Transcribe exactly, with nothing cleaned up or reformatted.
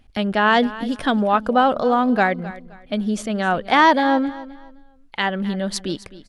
And God, he come walk about along garden, and he sing out, Adam. Adam he no speak.